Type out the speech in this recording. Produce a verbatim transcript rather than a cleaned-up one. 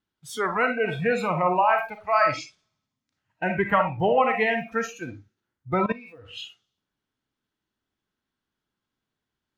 surrendered his or her life to Christ and become born-again Christian believers,